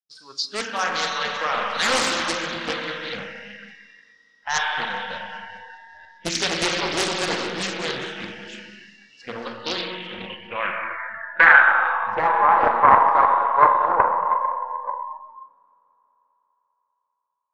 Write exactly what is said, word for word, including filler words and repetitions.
who had stood by me in my trial, now he's going to give me the gift of healing. After the death. He's going to give him a little bit of a leeway speech. It's going to look bleak. It's going to look dark. Zechariah prophesied the twelfth war.